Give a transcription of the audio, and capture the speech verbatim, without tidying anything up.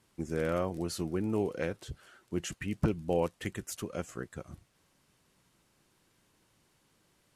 there with a window at which people bought tickets to Africa.